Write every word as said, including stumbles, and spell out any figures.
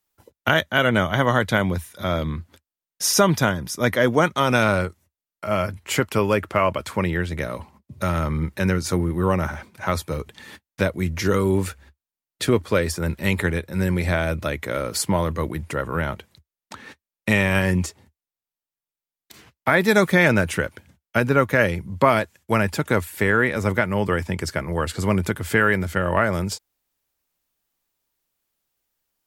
I, I don't know. I have a hard time with um, sometimes. Like I went on a, a trip to Lake Powell about twenty years ago. Um, and there was, so we, we were on a houseboat that we drove to a place and then anchored it. And then we had like a smaller boat we'd drive around. And I did okay on that trip. I did okay. But when I took a ferry, as I've gotten older, I think it's gotten worse. Because when I took a ferry in the Faroe Islands,